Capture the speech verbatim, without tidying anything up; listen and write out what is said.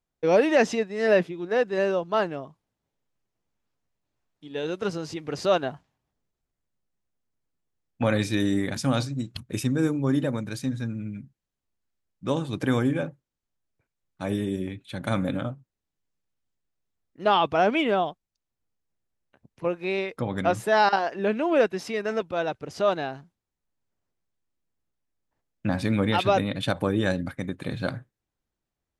El gorila sigue teniendo la dificultad de tener dos manos. Y los otros son cien personas. Bueno, y si hacemos así, y si en vez de un gorila contra cien en dos o tres gorilas, ahí ya cambia, ¿no? No, para mí no. Porque, ¿Cómo que o no? sea, los números te siguen dando para las personas. Nah, si un gorila ya Aparte, tenía, ya podía, imagínate tres ya.